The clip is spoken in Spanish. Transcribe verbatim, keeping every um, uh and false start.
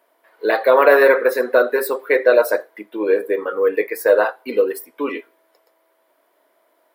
La Cámara de Representantes objeta las actitudes de Manuel de Quesada y lo destituye.